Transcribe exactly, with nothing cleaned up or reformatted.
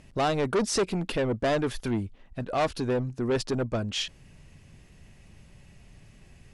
Lying a good second came a band of three, and after them the rest in a bunch.